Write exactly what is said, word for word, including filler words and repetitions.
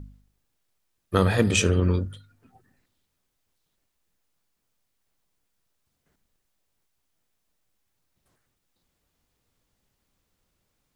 ما بحبش الهنود.